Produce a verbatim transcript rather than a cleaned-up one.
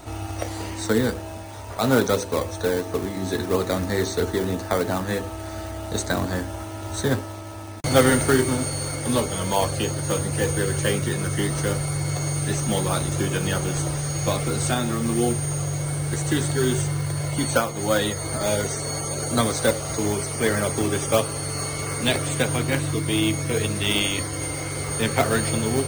So yeah, I know it does go upstairs, but we use it as well down here, so if you ever need to have it down here, it's down here. So yeah. Another improvement, I'm not going to mark it because in case we ever change it in the future, it's more likely to than the others. But I put a sander on the wall, there's two screws, keeps out the way, uh, another step towards clearing up all this stuff. Next step I guess will be putting the, the impact wrench on the wall.